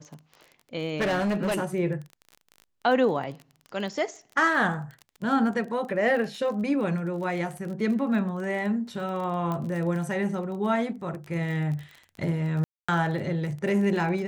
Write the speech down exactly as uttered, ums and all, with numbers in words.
Eh, ¿Pero a dónde bueno, pensás ir? a Uruguay. ¿Conoces? Ah, no, no te puedo creer. Yo vivo en Uruguay. Hace un tiempo me mudé yo de Buenos Aires a Uruguay porque eh, nada, el, el estrés de la vida